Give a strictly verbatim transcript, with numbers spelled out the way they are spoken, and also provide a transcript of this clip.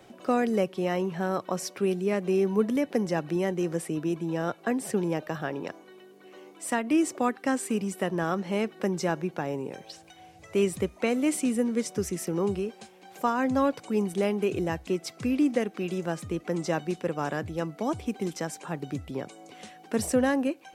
ਕੌਰ ਲੈ ਕੇ ਆਈ ਹਾਂ ਆਸਟ੍ਰੇਲੀਆ ਦੇ ਮੁੱਢਲੇ ਪੰਜਾਬੀਆਂ ਦੇ ਵਸੇਬੇ ਦੀਆਂ ਅਣਸੁਣੀਆਂ ਕਹਾਣੀਆਂ। ਸਾਡੀ ਇਸ ਪੋਡਕਾਸਟ ਸੀਰੀਜ਼ ਦਾ ਨਾਮ ਹੈ ਪੰਜਾਬੀ ਪਾਇਨੀਅਰਸ ਅਤੇ ਇਸ ਦੇ ਪਹਿਲੇ ਸੀਜ਼ਨ ਵਿੱਚ ਤੁਸੀਂ ਸੁਣੋਗੇ ਫਾਰ ਨਾਰਥ ਕੁਈਨਜ਼ਲੈਂਡ ਦੇ ਇਲਾਕੇ 'ਚ ਪੀੜ੍ਹੀ ਦਰ ਪੀੜ੍ਹੀ ਵਾਸਤੇ ਪੰਜਾਬੀ ਪਰਿਵਾਰਾਂ ਦੀਆਂ ਬਹੁਤ ਹੀ ਦਿਲਚਸਪ ਹੱਡਬੀਤੀਆਂ। ਪਰ ਸੁਣਾਂਗੇ